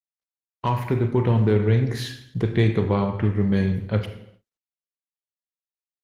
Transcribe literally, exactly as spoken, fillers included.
After they put on their rings, they take a vow to remain abstinent.